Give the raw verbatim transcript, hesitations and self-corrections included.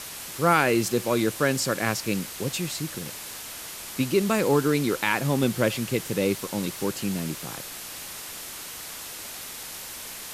Surprised if all your friends start asking, what's your secret? Begin by ordering your at-home impression kit today for only fourteen ninety-five.